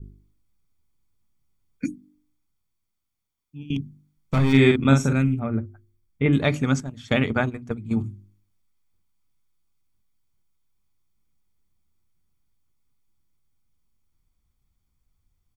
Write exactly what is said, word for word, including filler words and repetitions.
مم. طيب مثلا هقول لك، ايه الاكل مثلا الشرقي بقى اللي انت بتجيبه؟